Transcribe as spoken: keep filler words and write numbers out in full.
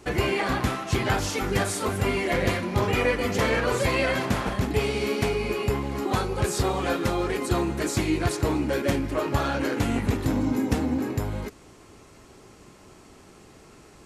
Via, ci lasci qui a soffrire e morire di gelosia. Lì, quando il sole all'orizzonte si nasconde dentro al mare, arrivi tu.